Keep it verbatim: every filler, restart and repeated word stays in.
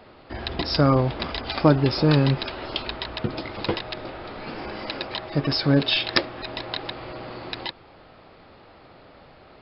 So plug this in, hit the switch,